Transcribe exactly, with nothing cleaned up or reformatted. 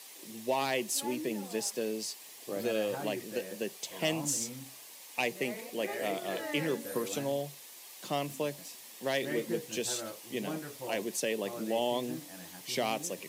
wide sweeping vistas, right. the like the, the tense, I think, like uh, uh, interpersonal conflict, right? With, with just, you know, I would say like long shots, like